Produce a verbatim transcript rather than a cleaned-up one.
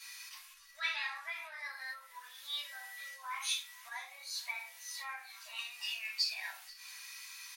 When Alvin was a little boy, he loved to watch Bud Spencer and Terrence Hill.